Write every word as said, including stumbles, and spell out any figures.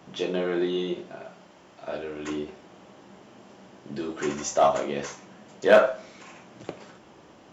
generally, uh, I don't really do crazy stuff, I guess. Yep.